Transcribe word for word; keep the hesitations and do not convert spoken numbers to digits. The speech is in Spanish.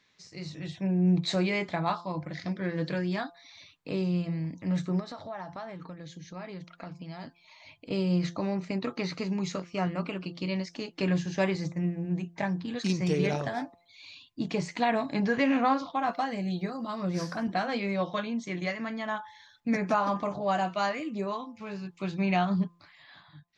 es, es- es un chollo de trabajo. Por ejemplo, el otro día eh, nos fuimos a jugar a pádel con los usuarios, porque al final eh, es como un centro que es que es muy social, ¿no? Que lo que quieren es que, que los usuarios estén di- tranquilos, que se diviertan Integrados. y que es claro. Entonces nos vamos a jugar a pádel y yo, vamos, yo encantada. Yo digo, jolín, si el día de mañana me pagan por jugar a pádel, yo, pues, pues mira.